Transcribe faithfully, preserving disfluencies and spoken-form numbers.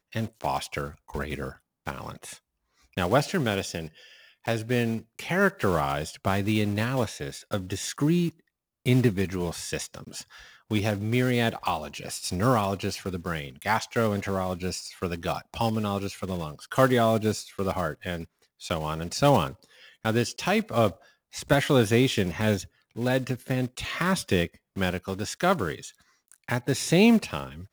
and foster greater balance. Now, Western medicine has been characterized by the analysis of discrete individual systems. We have myriadologists, neurologists for the brain, gastroenterologists for the gut, pulmonologists for the lungs, cardiologists for the heart, and so on and so on. Now, this type of specialization has led to fantastic medical discoveries. At the same time,